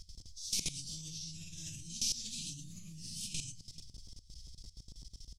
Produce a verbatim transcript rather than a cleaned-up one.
Sì, sto oggi parlare di cittadini proprio perché